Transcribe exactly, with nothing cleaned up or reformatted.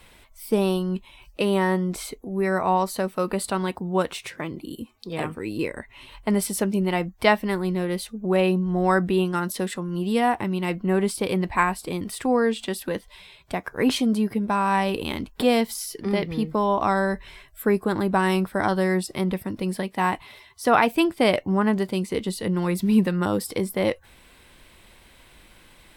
thing, and we're all so focused on like what's trendy yeah. every year. And this is something that I've definitely noticed way more being on social media. I mean, I've noticed it in the past in stores, just with decorations you can buy and gifts mm-hmm. that people are frequently buying for others and different things like that. So I think that one of the things that just annoys me the most is that